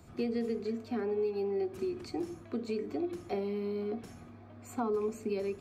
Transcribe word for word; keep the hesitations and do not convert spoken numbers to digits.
Gece de cilt kendini yenilediği için bu cildin ee, sağlaması gerekiyor.